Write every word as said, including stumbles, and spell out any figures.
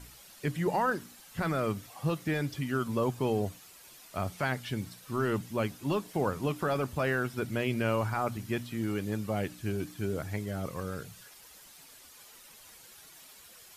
if you aren't kind of hooked into your local uh, factions group, like look for it. Look for other players that may know how to get you an invite to, to hang out or